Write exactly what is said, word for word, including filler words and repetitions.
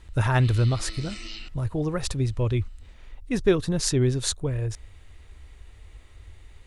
The hand of the muscular, like all the rest of his body, is built in a series of squares.